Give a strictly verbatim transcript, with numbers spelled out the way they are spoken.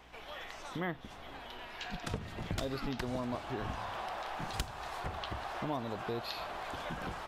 Come here. I just need to warm up here. Come on, little bitch.